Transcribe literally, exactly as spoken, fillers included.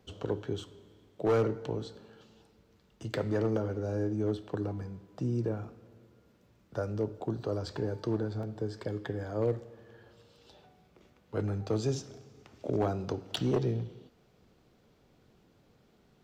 sus propios cuerpos y cambiaron la verdad de Dios por la mentira, dando culto a las criaturas antes que al Creador. Bueno, entonces cuando quieren